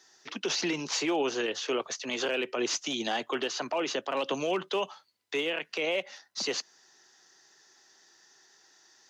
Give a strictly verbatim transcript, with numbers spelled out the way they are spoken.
tutto silenziose sulla questione Israele-Palestina. Ecco, il del San Paoli si è parlato molto perché si è